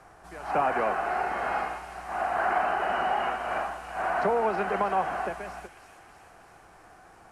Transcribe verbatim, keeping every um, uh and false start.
Stadion. Tore sind immer noch der beste.